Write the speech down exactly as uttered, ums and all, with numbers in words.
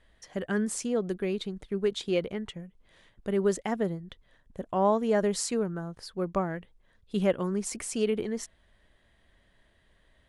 had unsealed the grating through which he had entered, but it was evident that all the other sewer mouths were barred. He had only succeeded in